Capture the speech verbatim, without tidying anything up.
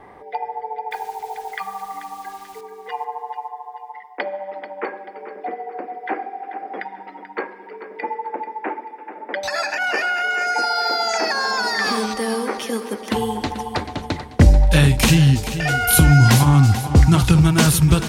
Ey Krieg zum Hahn, nach dem mein ersten Bett